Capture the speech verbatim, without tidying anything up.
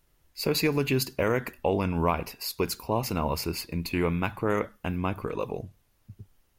Sociologist Eric Olin Wright splits class analysis into a macro and micro level.